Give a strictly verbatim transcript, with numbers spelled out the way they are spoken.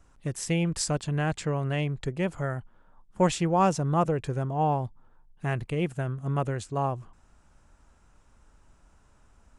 It seemed such a natural name to give her, for she was a mother to them all, and gave them a mother's love.